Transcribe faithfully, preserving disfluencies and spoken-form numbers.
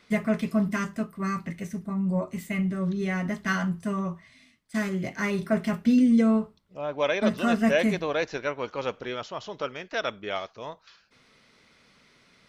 già qualche contatto qua, perché suppongo, essendo via da tanto, sai, hai qualche appiglio, Ah, guarda, hai ragione qualcosa te che che... dovrei cercare qualcosa prima. Insomma, sono talmente arrabbiato